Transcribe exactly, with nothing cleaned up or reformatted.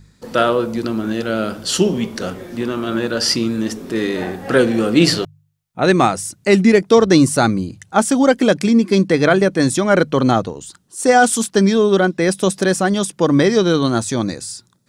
De una manera súbita, de una manera sin este previo aviso. Además, el director de INSAMI asegura que la Clínica Integral de Atención a Retornados se ha sostenido durante estos tres años por medio de donaciones.